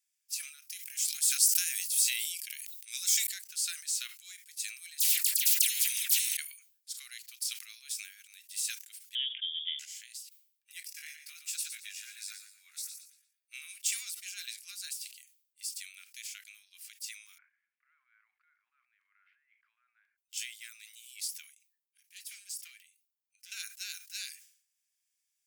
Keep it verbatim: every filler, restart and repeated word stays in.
Темноты пришлось оставить все игры. Малыши как-то сами собой потянулись к новому дереву. Скоро их тут собралось, наверное, десятков шесть. Некоторые тотчас побежали за хворост. Ну, чего сбежались глазастики? Из темноты шагнула Фатима. Правая рука главной ворожей клана Джияна Неистовой. Опять вам истории? Да, да, да.